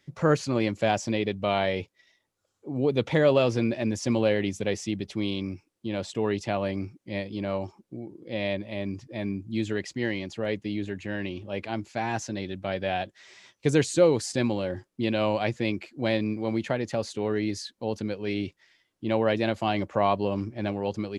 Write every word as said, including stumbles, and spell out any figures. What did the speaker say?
personally am fascinated by what the parallels and, and the similarities that I see between, you know, storytelling, uh, you know, and, and, and user experience, right? The user journey. Like, I'm fascinated by that because they're so similar. You know, I think when, when we try to tell stories, ultimately, you know, we're identifying a problem and then we're ultimately